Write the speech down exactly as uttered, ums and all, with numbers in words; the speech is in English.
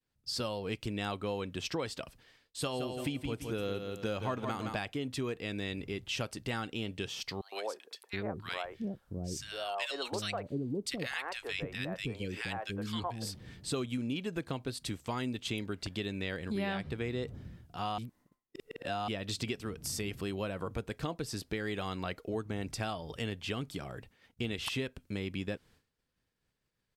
So it can now go and destroy stuff. So, so Fee puts the, the, the heart of the mountain back into it, and then it shuts it down and destroys it. Yeah, right. Right. Yeah, right. So yeah. And it looks like, like, it looks to like activate that thing, you had the compass. So you needed the compass to find the chamber to get in there and yeah. reactivate it. Uh, uh, yeah, just to get through it safely, whatever. But the compass is buried on, like, Ord Mantell in a junkyard, in a ship, maybe, that...